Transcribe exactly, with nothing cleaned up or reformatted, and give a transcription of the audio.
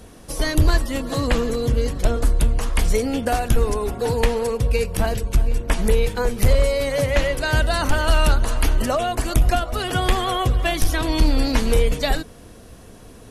से मजबूर था, जिंदा लोगों के घर में अंधेरा रहा, लोग कब्रों पे शम्मे जल